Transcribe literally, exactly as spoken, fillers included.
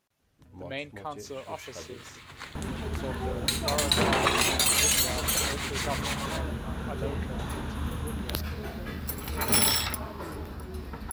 the main council offices. So the current government are local.